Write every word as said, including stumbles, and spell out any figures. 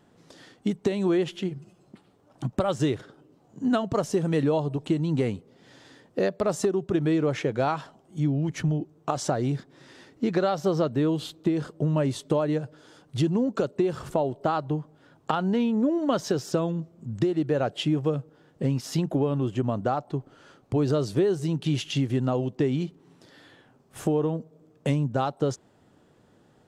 E tenho este prazer, não para ser melhor do que ninguém, é para ser o primeiro a chegar e o último a sair, e graças a Deus ter uma história de nunca ter faltado a nenhuma sessão deliberativa em cinco anos de mandato, pois as vezes em que estive na U T I foram em datas